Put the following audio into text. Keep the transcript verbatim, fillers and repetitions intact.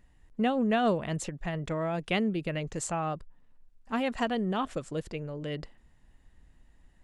"No, no," answered Pandora, again beginning to sob. "I have had enough of lifting the lid."